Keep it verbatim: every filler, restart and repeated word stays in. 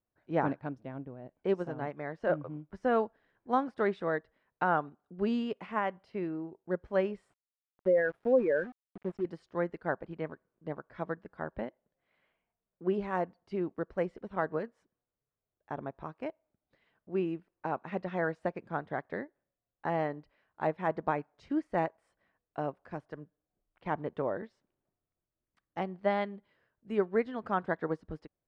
Yeah. When it comes down to it. It was so. a nightmare. So, mm-hmm. so long story short, um, we had to replace their foyer because we destroyed the carpet. He never, never covered the carpet. We had to replace it with hardwoods out of my pocket. We've uh, had to hire a second contractor, and I've had to buy two sets of custom cabinet doors. And then the original contractor was supposed to